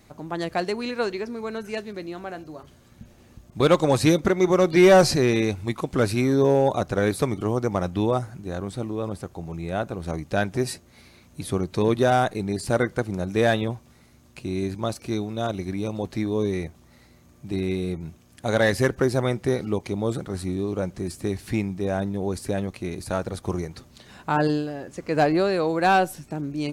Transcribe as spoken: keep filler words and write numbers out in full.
Acompaña alcalde Willy Rodríguez, muy buenos días, bienvenido a Marandúa. Bueno, como siempre, muy buenos días, eh, muy complacido a través de estos micrófonos de Marandúa de dar un saludo a nuestra comunidad, a los habitantes y sobre todo ya en esta recta final de año, que es más que una alegría, un motivo de, de agradecer precisamente lo que hemos recibido durante este fin de año o este año que estaba transcurriendo. Al secretario de Obras también,